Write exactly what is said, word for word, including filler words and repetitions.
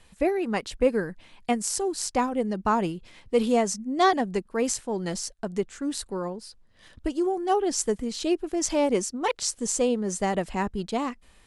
very much bigger and so stout in the body that he has none of the gracefulness of the true squirrels. But you will notice that the shape of his head is much the same as that of Happy Jack.